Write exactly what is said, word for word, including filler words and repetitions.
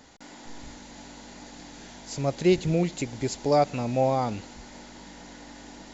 смотреть мультик бесплатно моан